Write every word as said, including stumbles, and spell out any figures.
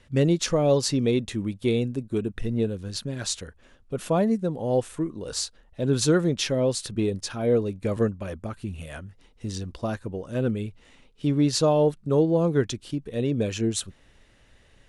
Many trials he made to regain the good opinion of his master, but finding them all fruitless, and observing Charles to be entirely governed by Buckingham, his implacable enemy, he resolved no longer to keep any measures